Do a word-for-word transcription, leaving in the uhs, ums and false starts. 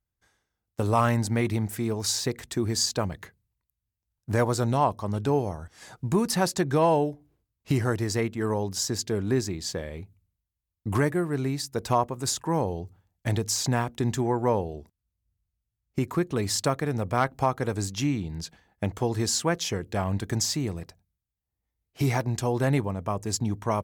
The lines made him feel sick to his stomach. There was a knock on the door. "Boots has to go," he heard his eight-year-old sister Lizzie say. Gregor released the top of the scroll, and it snapped into a roll. He quickly stuck it in the back pocket of his jeans and pulled his sweatshirt down to conceal it. He hadn't told anyone about this new prop